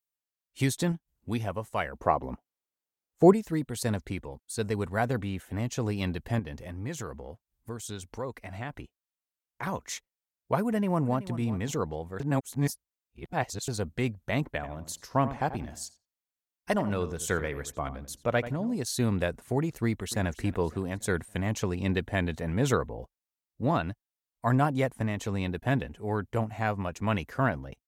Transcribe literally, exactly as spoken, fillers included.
Houston, we have a fire problem. forty-three percent of people said they would rather be financially independent and miserable versus broke and happy. Ouch. Why would anyone want to be miserable versus no? This is a big bank balance trump happiness. I don't know the survey respondents, but I can only assume that forty-three percent of people who answered financially independent and miserable, one, are not yet financially independent or don't have much money currently,